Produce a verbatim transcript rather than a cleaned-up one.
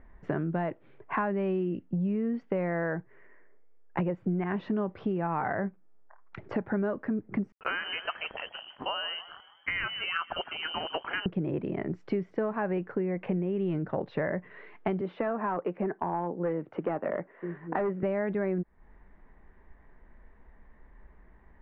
but how they use their, I guess, national P R to promote com- cons- Canadians, to still have a clear Canadian culture and to show how it can all live together. Mm-hmm. I was there during